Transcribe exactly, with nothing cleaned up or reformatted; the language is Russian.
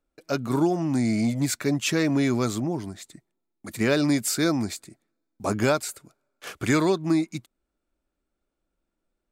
огромные и нескончаемые возможности, материальные ценности, богатства, природные и